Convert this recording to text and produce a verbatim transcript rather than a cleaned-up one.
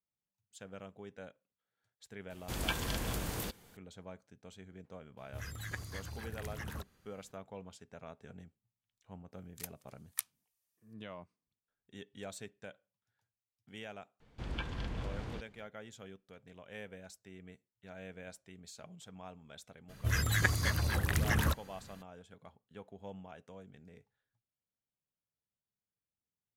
sen verran kuin itse Strivellä on päässyt, kyllä se vaikutti tosi hyvin toimivaa. Ja jos kuvitellaan, että kun pyörästään kolmas iteraatio, niin homma toimii vielä paremmin. Joo. Ja, ja sitten vielä, toi on kuitenkin aika iso juttu, että niillä on E V S-tiimi, ja E V S-tiimissä on se maailmanmestari mukana. On kovaa sanaa, jos joka, joku homma ei toimi, niin